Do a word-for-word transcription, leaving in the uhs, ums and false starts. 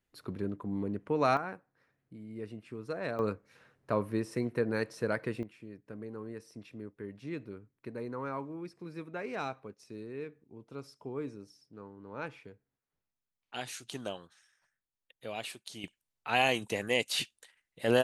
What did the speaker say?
descobrindo como manipular e a gente usa ela. Talvez sem internet, será que a gente também não ia se sentir meio perdido? Porque daí não é algo exclusivo da I A, pode ser outras coisas, não, não acha? Acho que não. Eu acho que a internet, ela